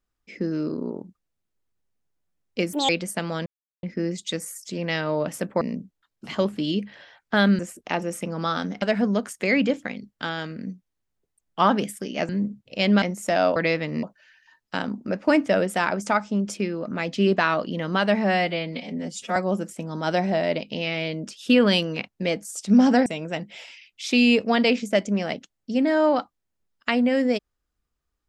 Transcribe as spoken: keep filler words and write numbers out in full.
who is married to someone who's just, you know, supporting, healthy, um, as, as a single mom. Motherhood looks very different, um, obviously, as in my, and so supportive. And um, my point though is that I was talking to my G about, you know, motherhood and and the struggles of single motherhood and healing amidst mother things. And she one day she said to me, like, you know, I know that